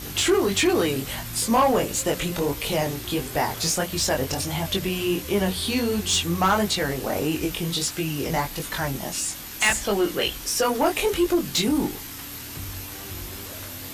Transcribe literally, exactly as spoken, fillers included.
truly, truly small ways that people can give back. Just like you said, it doesn't have to be in a huge monetary way. It can just be an act of kindness. Absolutely. So what can people do